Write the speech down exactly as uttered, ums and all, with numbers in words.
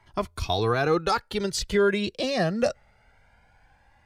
of Colorado Document Security and